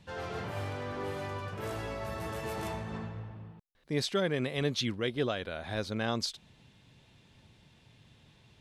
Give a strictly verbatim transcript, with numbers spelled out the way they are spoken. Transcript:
The Australian Energy Regulator has announced